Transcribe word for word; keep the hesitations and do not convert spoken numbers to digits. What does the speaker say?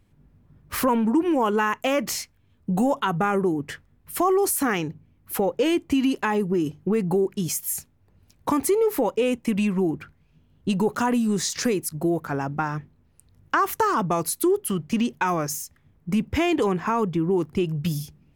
From Rumuola head go Aba Road, follow sign for A three highway wey go east. Continue for A three road, e go carry you straight go Calabar. After about two to three hours, depend on how the road take be,